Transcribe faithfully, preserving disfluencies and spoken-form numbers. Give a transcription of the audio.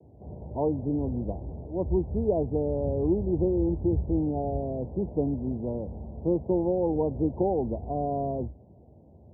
original design. What we see as a really very interesting uh, system is, uh, first of all, what they called as